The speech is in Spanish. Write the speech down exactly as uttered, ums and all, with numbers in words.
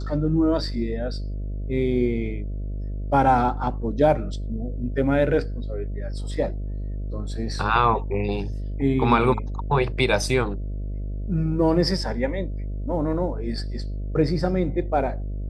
buscando nuevas ideas eh, para apoyarlos, como un tema de responsabilidad social. Entonces, Ah, ok. eh, Como algo como inspiración. no necesariamente, no, no, no, es, es precisamente para